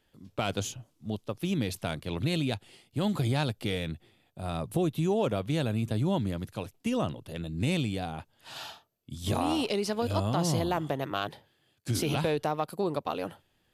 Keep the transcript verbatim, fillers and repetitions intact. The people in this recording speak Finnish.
päätös, mutta viimeistään kello neljä, jonka jälkeen äh, voit juoda vielä niitä juomia, mitkä olet tilannut ennen neljää. Ja, niin, eli sä voit jaa. ottaa siihen lämpenemään, kyllä. siihen pöytään vaikka kuinka paljon.